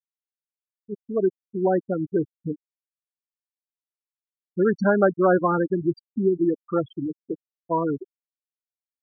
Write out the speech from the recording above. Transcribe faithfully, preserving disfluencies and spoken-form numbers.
It's what it's like on this page. Every time I drive on, I can just feel the oppression. It's just hard.